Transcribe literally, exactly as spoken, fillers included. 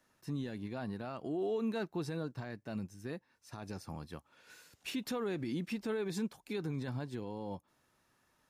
같은 이야기가 아니라 온갖 고생을 다 했다는 뜻의 사자성어죠. 피터 래빗, 이 피터 래빗은 토끼가 등장하죠.